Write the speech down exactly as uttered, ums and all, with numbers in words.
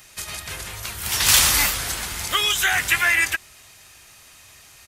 Who's activated the